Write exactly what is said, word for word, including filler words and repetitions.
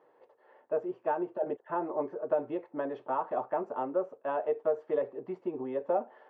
dass ich gar nicht damit kann und dann wirkt meine Sprache auch ganz anders, äh, etwas vielleicht distinguierter